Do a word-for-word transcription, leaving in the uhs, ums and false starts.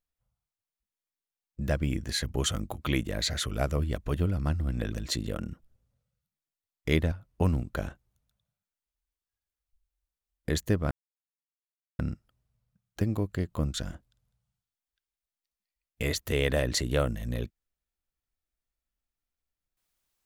David se puso en cuclillas a su lado y apoyó la mano en el del sillón. Era o nunca. Esteban, tengo que consa. Este era el sillón en el